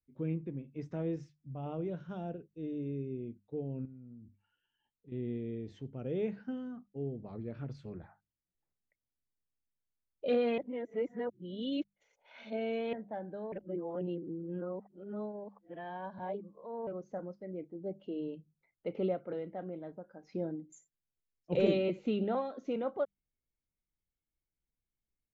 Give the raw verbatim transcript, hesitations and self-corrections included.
Cuénteme, ¿esta vez va a viajar eh, con eh, su pareja o va a viajar sola? Eh, eu vi eh, cantando muy bonito, no, no, graja, y oh, estamos pendientes de que, de que le aprueben también las vacaciones. Ok, Eh, si no, si no, pues